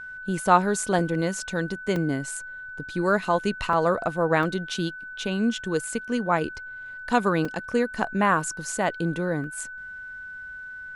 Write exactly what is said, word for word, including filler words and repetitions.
He saw her slenderness turn to thinness. The pure, healthy pallor of her rounded cheek changed to a sickly white, covering a clear-cut mask of set endurance.